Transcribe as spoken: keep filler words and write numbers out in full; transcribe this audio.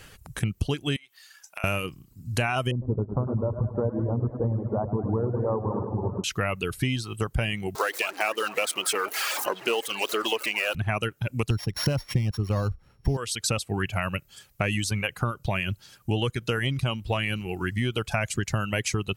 completely uh, dive into the current investment strategy, understand exactly where they are. We'll, we'll describe their fees that they're paying. We'll break down how their investments are, are built and what they're looking at and how their what their success chances are for a successful retirement by using that current plan. We'll look at their income plan. We'll review their tax return, make sure that